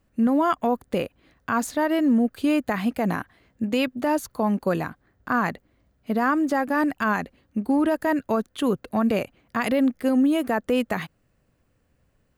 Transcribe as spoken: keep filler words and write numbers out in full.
ᱱᱚᱣᱟ ᱚᱠᱛᱮ ᱟᱥᱲᱟ ᱨᱮᱱ ᱢᱩᱠᱷᱤᱭᱟᱹᱭ ᱛᱟᱦᱮᱸᱠᱟᱱᱟ ᱫᱮᱵᱽᱫᱟᱥ ᱠᱚᱝᱠᱚᱞᱟ ᱟᱨ ᱨᱟᱢᱡᱟᱜᱟᱱ ᱟᱨ ᱜᱩᱨ ᱟᱠᱟᱱ ᱚᱪᱪᱩᱛ ᱚᱸᱰᱮ ᱟᱡᱨᱮᱱ ᱠᱟᱹᱢᱤᱭᱟᱹ ᱜᱟᱛᱮᱭ ᱛᱟᱦᱮᱸᱠᱟᱱᱟ ᱾